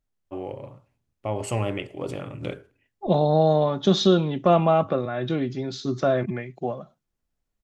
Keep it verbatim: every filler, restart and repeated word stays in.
我把我送来美国这样的。哦，就是你爸妈本来就已经是在美国了。